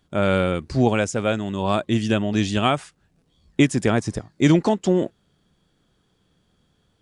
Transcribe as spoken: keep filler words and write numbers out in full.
Euh, pour la savane, on aura évidemment des girafes, et cetera, et cetera. Et donc, quand on